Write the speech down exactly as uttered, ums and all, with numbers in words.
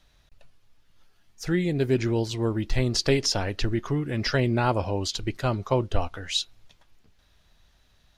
Three individuals were retained stateside to recruit and train Navajos to become Code Talkers.